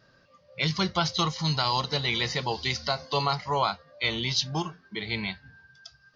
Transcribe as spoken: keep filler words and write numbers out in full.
Él fue el pastor fundador de la Iglesia Bautista Thomas Road en Lynchburg, Virginia.